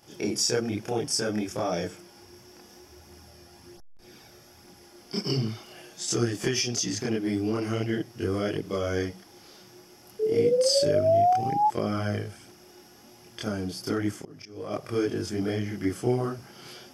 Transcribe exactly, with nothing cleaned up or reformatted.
eight seventy point seven five. So the efficiency is going to be one hundred divided by eight seventy point five times thirty-four joule output as we measured before.